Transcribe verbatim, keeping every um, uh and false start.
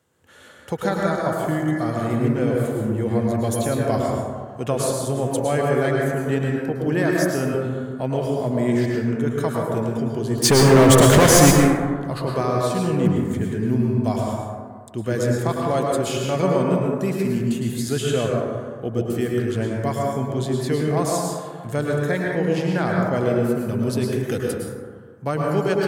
Toccata a Fugue a Ré mineur vum Johann Sebastian Bach, et ass sonner Zweifel eng vun denen populärsten an noch am meeschten geccoverten Kompositionen aus der Klassik a schobar Synonym fir den Numm Bach. Dobei sind Fachleitech nach ëmmer net definitiv sicher, ob et wirklich eng Bach-Komposition ass, well et keng Originalquellen vun der Musik gëtt. Beim Robert